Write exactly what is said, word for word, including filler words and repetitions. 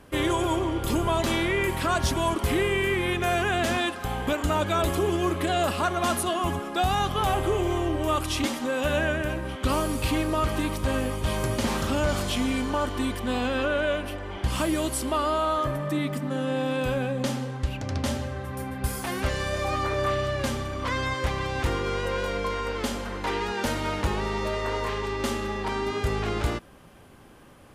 Թումանի քաջորդիներ բռնագալ թուրքը հարվածող տաղագու աղջիկներ կամքի մարտիկներ խղճի մարտիկներ հայոց մարտիկներ